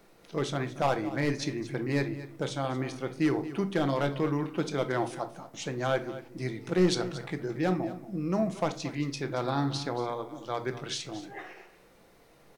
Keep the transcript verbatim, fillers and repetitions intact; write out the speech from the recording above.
dove sanitari, medici, gli infermieri, personale amministrativo, tutti hanno retto l'urto e ce l'abbiamo fatta. Un segnale di, di ripresa, perché dobbiamo non farci vincere dall'ansia o dalla, dalla depressione.